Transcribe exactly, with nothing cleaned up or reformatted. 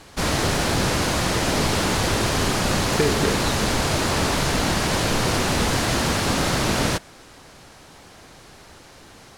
Take this.